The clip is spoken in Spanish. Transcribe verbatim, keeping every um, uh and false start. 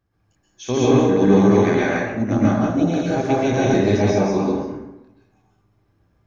Solo logro crear una única fábrica de telas de algodón.